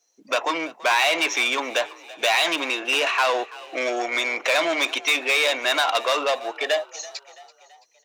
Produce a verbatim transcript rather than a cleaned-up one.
باكون بعاني في اليوم ده، بعاني من الريحة و- ومن كلامهم الكتير ليا ان انا اجرب وكده.